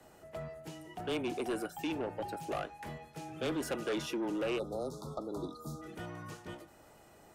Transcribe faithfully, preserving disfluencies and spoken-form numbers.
Maybe it is a female butterfly. Maybe someday she will lay an egg on a leaf.